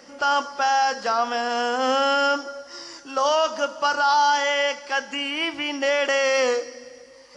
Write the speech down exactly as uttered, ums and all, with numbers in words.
पै जावे लोग पराए कदी भी नेड़े